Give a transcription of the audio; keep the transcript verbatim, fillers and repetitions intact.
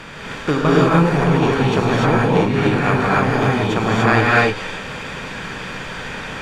Từ ba tháng năm hai nghìn không trăm hai mươi mốt đến tháng tám năm hai nghìn không trăm hai mươi hai,